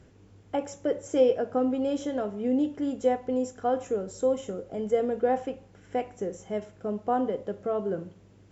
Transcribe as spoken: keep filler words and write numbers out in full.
experts say a combination of uniquely Japanese cultural social and demographic factors have compounded the problem